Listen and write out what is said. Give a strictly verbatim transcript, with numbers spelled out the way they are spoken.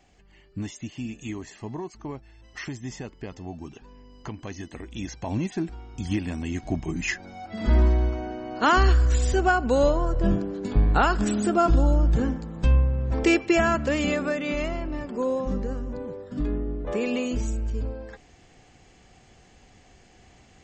На стихи Иосифа Бродского шестьдесят пятого года. Композитор и исполнитель Елена Якубович. Ах, свобода, ах, свобода, ты пятое время года, ты листик